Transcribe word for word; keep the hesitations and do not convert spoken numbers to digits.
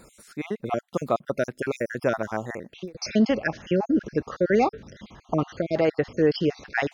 से रास्तों का पता चलाया जा रहा है. Attended a film of the Courier on Friday the thirtieth of April.